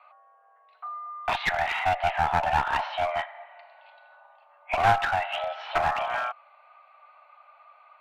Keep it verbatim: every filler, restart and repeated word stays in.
Sur le feu dévorant de leurs racines, une autre vie s'immobile.